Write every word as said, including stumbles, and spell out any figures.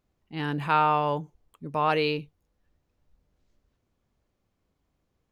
and how your body